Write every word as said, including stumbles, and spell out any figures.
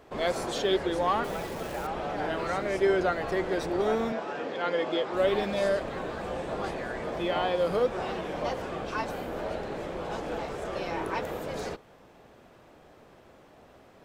That's the shape we want. And then what I'm going to do is I'm going to take this loon and I'm going to get right in there, the eye of the hook.